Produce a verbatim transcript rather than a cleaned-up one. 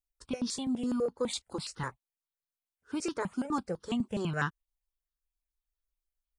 不天心流を起こし越した。藤田文元検定は、